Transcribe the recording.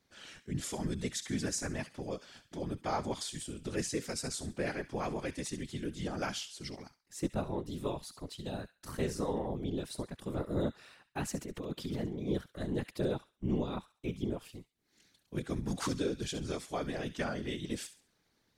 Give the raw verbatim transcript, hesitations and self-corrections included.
une forme d'excuse à sa mère pour, pour ne pas avoir su se dresser face à son père et pour avoir été, c'est lui qui le dit, un lâche ce jour-là. Ses parents divorcent quand il a treize ans en mille neuf cent quatre-vingt-un. À cette époque, il admire un acteur noir, Eddie Murphy. Oui, comme beaucoup de, de jeunes Afro-Américains, il est, il est